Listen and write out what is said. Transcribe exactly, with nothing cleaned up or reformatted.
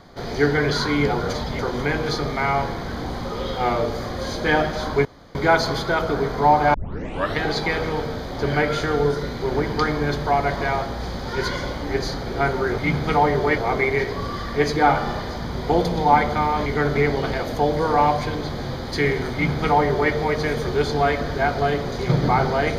you're going to see a tremendous amount of steps. We've got some stuff that we brought out ahead of schedule to make sure we're, when we bring this product out, it's it's unreal. You can put all your weight. I mean, it it's got multiple icons. You're going to be able to have folder options. To you can put all your waypoints in for this lake, that lake, you know, by lake.